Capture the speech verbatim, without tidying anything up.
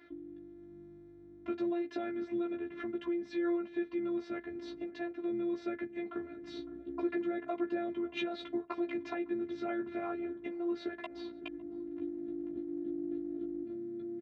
The delay time is limited from between zero and fifty milliseconds in tenth of a millisecond increments. Click and drag up or down to adjust, or click and type in the desired value in milliseconds.